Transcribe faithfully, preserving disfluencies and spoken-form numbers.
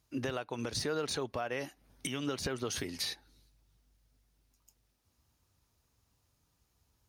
de la conversió del seu pare i un dels seus dos fills.